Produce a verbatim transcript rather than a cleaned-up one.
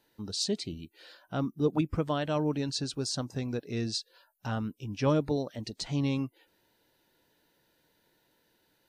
the city, um, that we provide our audiences with something that is um, enjoyable, entertaining,